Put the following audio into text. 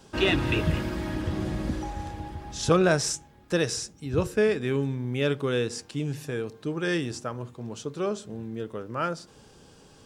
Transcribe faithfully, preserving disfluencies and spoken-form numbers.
¿Quién vive? Son las tres y doce de un miércoles quince de octubre y estamos con vosotros un miércoles más